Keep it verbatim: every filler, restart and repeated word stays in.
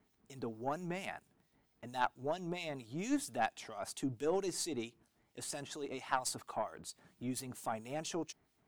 into one man. And that one man used that trust to build a city, essentially a house of cards, using financial